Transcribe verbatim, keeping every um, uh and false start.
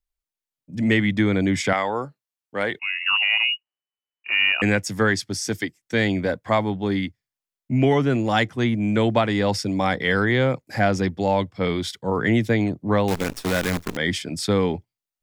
maybe doing a new shower, right? And that's a very specific thing that probably more than likely nobody else in my area has a blog post or anything relevant to that information. So